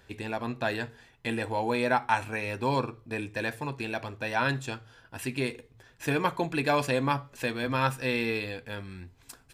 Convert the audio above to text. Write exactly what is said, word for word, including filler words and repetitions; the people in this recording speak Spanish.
y tiene la pantalla. El de Huawei era alrededor del teléfono, tiene la pantalla ancha. Así que se ve más complicado, se ve más, se ve más eh, um,